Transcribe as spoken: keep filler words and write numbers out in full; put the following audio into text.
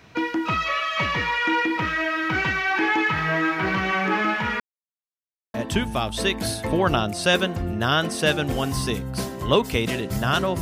At two five six, four nine seven, nine seven one six. Located at nine oh